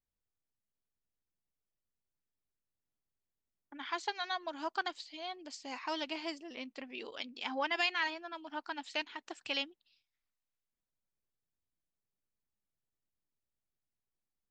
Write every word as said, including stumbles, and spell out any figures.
انا حاسه ان انا مرهقه نفسيا، بس هحاول اجهز للانترفيو. عندي هو انا باين عليا ان انا مرهقه نفسيا حتى في كلامي؟